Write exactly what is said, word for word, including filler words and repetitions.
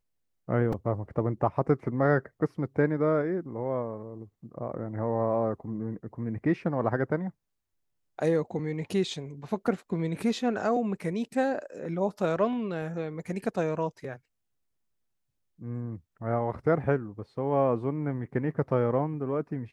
ايوه فاهمك. طب انت حاطط في دماغك القسم التاني ده ايه اللي هو؟ آه يعني هو كوميونيكيشن ولا حاجة تانية؟ ايوه كوميونيكيشن، بفكر في كوميونيكيشن او ميكانيكا، اللي هو طيران، آه، ميكانيكا طيارات يعني. امم هو اختيار حلو، بس هو اظن ميكانيكا طيران دلوقتي